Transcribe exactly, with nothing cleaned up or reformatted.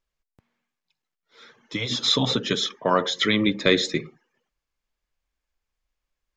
These sausages are extremely tasty.